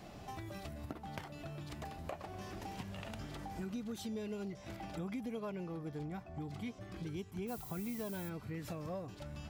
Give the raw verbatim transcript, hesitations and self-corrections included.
여기 보시면은 여기 들어가는 거거든요. 여기. 근데 얘, 얘가 걸리잖아요. 그래서